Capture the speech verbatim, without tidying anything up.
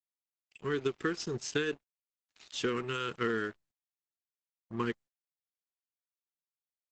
Or the person said Jonah or Mike